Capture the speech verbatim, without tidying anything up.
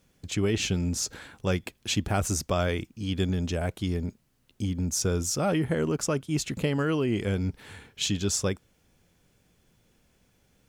situations. Like she passes by Eden and Jackie, and Eden says, "Oh, your hair looks like Easter came early," and she just like